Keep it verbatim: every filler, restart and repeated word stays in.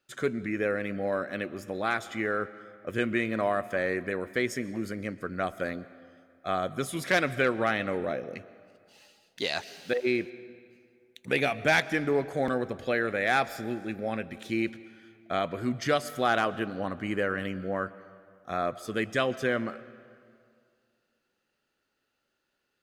couldn't be there anymore, and it was the last year of him being an R F A. They were facing losing him for nothing. Uh, this was kind of their Ryan O'Reilly. Yeah. They they got backed into a corner with a player they absolutely wanted to keep, uh, but who just flat out didn't want to be there anymore. Uh, so they dealt him